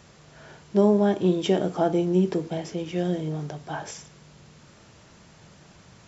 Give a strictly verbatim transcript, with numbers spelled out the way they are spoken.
no one injured according to passengers on the bus